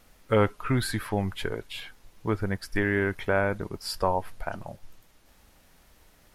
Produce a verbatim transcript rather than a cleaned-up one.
A cruciform church, with an exterior clad with staff panel.